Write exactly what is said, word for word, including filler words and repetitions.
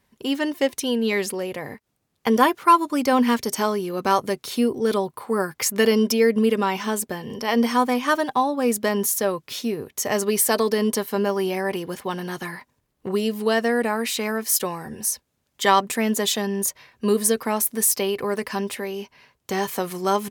even fifteen years later. And I probably don't have to tell you about the cute little quirks that endeared me to my husband and how they haven't always been so cute as we settled into familiarity with one another. We've weathered our share of storms. Job transitions, moves across the state or the country, death of loved